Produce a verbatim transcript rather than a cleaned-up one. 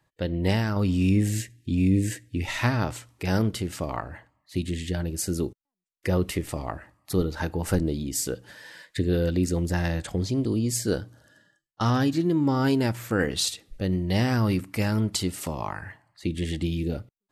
But now you've, you've, you have gone too far. 所以就是这样的一个词组 go too far 做得太过分的意思。这个例子我们再重新读一次。I didn't mind at first, but now you've gone too far. 所以这是第一个